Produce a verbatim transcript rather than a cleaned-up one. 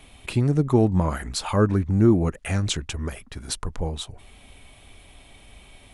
King of the Gold Mines hardly knew what answer to make to this proposal.